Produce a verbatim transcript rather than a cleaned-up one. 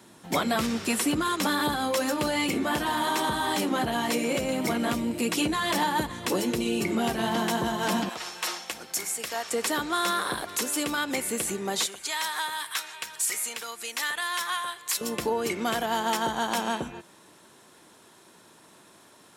Mwanamke simama wewe imara imara eh, mwanamke kinara wewe imara. Tusikate tamaa, tusimame sisi mashujaa, sisi ndo vinara, tuko imara.